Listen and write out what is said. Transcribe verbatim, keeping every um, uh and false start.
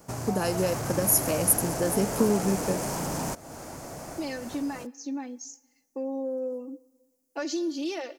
Faculdade, a época das festas, das repúblicas. Meu, demais, demais. O... Hoje em dia,